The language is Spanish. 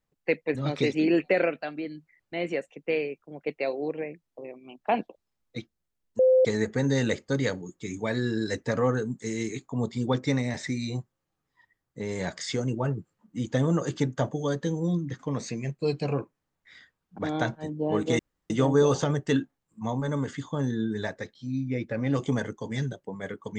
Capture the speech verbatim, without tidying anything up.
Te, pues no, no sé que, si el terror también me decías que te, como que te aburre, obvio, me encanta. Que depende de la historia, porque igual el terror eh, es como que igual tiene así eh, acción igual. Y también uno, es que tampoco tengo un desconocimiento de terror, bastante, ah, ya, porque ya, yo ya. veo solamente, el, más o menos me fijo en la taquilla y también lo que me recomienda, pues me recomienda